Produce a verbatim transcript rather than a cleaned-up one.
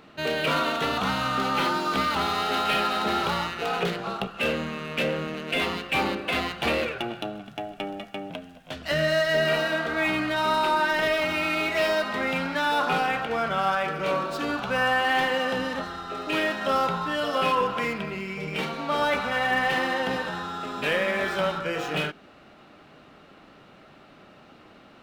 Vision.